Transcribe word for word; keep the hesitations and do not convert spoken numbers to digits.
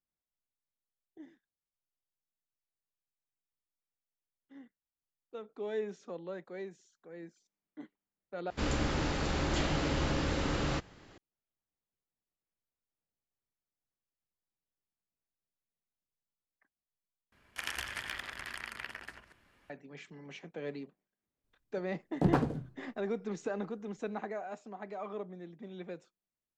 طب كويس والله، كويس كويس. لا لا. عادي، مش مش حته غريبه. تمام. انا كنت مست... انا كنت مستني حاجه، اسمع حاجه اغرب من الاثنين اللي فاتوا.